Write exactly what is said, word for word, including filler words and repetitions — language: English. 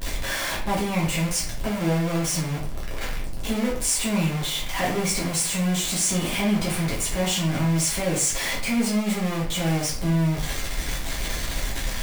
At the entrance, a real Wilson. He looked strange, at least it was strange to see any different expression on his face to his usual joyous beam.